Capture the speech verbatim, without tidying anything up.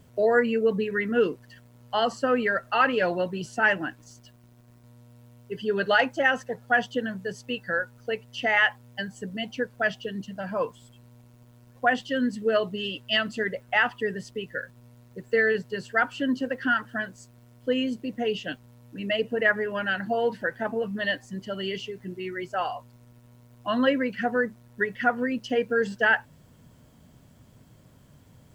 or you will be removed. Also, your audio will be silenced. If you would like to ask a question of the speaker, click chat and submit your question to the host. Questions will be answered after the speaker. If there is disruption to the conference, please be patient. We may put everyone on hold for a couple of minutes until the issue can be resolved. Only recovered, recovery tapers dot